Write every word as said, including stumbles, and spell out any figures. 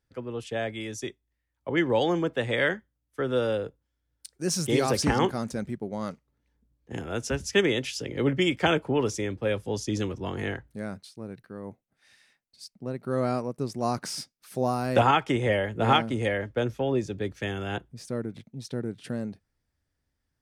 a little shaggy. Is it? Are we rolling with the hair for the? This is the off-season content people want. Yeah, that's that's gonna be interesting. It would be kind of cool to see him play a full season with long hair. Yeah, just let it grow. Just let it grow out. Let those locks fly. The hockey hair. The yeah. hockey hair. Ben Foley's a big fan of that. He started. He started a trend.